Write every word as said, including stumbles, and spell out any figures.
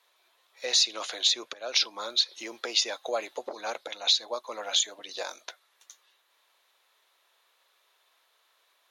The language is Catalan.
És inofensiu per als humans i un peix d'aquari popular per la seva coloració brillant.